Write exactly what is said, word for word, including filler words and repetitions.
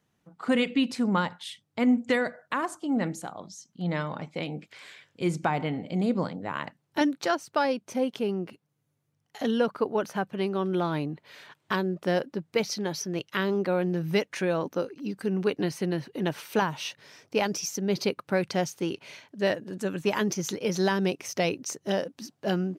could it be too much? And they're asking themselves, you know, I think, is Biden enabling that? And just by taking a look at what's happening online and the, the bitterness and the anger and the vitriol that you can witness in a in a flash, the anti-Semitic protests, the the the, the anti-Islamic states uh, um,